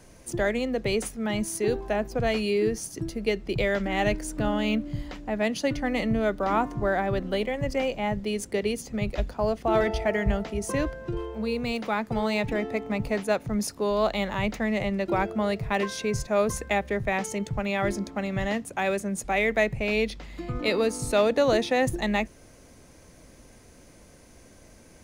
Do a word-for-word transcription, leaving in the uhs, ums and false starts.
Starting the base of my soup, that's what I used to get the aromatics going. I eventually turned it into a broth where I would later in the day add these goodies to make a cauliflower cheddar gnocchi soup. We made guacamole after I picked my kids up from school, and I turned it into guacamole cottage cheese toast after fasting twenty hours and twenty minutes. I was inspired by Paige. It was so delicious, and next